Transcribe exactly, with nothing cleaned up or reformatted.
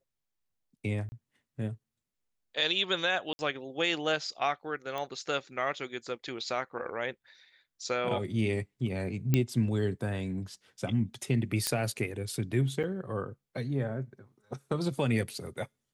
Yeah, yeah. And even that was like way less awkward than all the stuff Naruto gets up to with Sakura, right? So Oh yeah, yeah. He did some weird things. So I'm gonna pretend to be Sasuke to seduce her, or uh, yeah. That was a funny episode though.